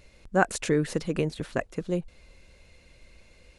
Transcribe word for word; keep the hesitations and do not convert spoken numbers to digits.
"That's true," said Higgins reflectively.